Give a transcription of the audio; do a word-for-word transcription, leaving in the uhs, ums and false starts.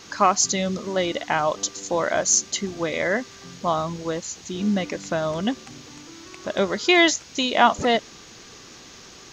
costume laid out for us to wear, along with the megaphone. But over here's the outfit.